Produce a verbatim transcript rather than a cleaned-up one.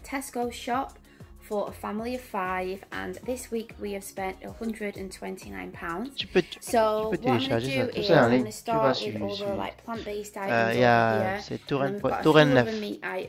Tesco shop for a family of five, and this week we have spent one hundred and twenty-nine pounds. So what I'm going to do is I'm going to start with all the like plant-based items over here. And then we've got a few other meat items.